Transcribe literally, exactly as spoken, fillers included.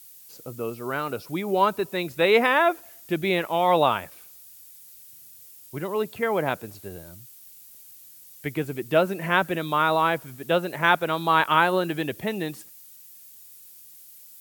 of those around us. We want the things they have to be in our life. We don't really care what happens to them. Because if it doesn't happen in my life, if it doesn't happen on my island of independence,